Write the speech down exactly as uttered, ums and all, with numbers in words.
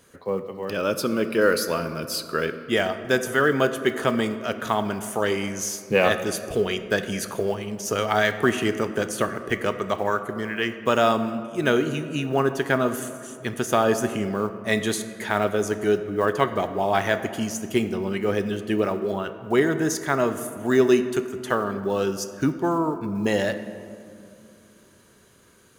quote before. Yeah, that's a Mick Garris line. That's great. Yeah, that's very much becoming a common phrase yeah. at this point that he's coined. So I appreciate that that's starting to pick up in the horror community. But, um, you know, he, he wanted to kind of emphasize the humor and just kind of as a good, we already talked about, while I have the keys to the kingdom, let me go ahead and just do what I want. Where this kind of really took the turn was Hooper met